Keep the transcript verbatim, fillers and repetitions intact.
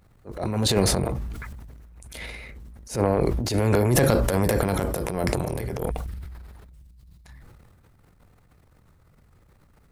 あのもちろんそのその自分が産みたかった産みたくなかったってのもあると思うんだけど、